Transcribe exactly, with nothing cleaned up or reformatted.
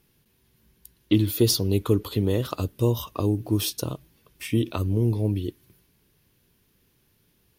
Il fait son école primaire à Port Augusta puis à Mont-Gambier.